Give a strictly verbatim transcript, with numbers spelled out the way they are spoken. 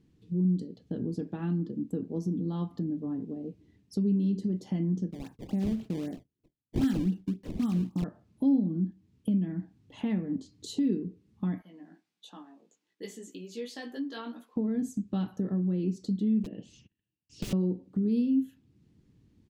wounded, that was abandoned, that wasn't loved in the right way. So we need to attend to that, care for it, and become our own inner parent to our inner child. This is easier said than done, of course, but there are ways to do this. So grieve,